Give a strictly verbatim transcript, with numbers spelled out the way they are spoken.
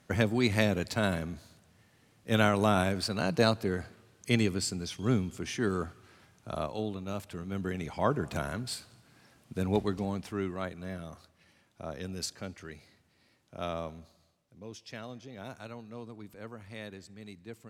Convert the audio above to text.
Or have we had a time in our lives, and I doubt there are any of us in this room for sure uh, old enough to remember any harder times than what we're going through right now uh, in this country. Um, the most challenging, I, I don't know that we've ever had as many different